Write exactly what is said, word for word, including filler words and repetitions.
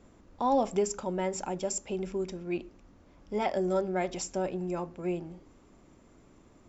all of these comments are just painful to read, let alone register in your brain